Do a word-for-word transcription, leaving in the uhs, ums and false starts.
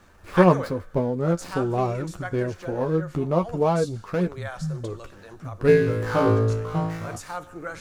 Fronts of bonus for lives, therefore, do not widen craters, but bring the colors contrast.